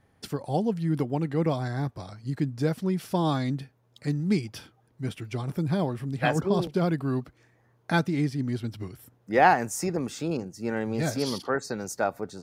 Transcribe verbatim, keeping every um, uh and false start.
For all of you that want to go to I A P A, you can definitely find and meet Mister Jonathan Howard from the That's Howard cool. Hospitality Group at the A Z Amusements booth. Yeah, and see the machines, you know what I mean? Yes. See them in person and stuff, which is